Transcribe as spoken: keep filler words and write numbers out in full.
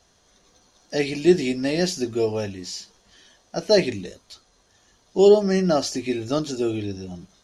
Agellid yenna-as deg wawal-is: A tagellidt, ur umineɣ s tgeldunt d ugeldun.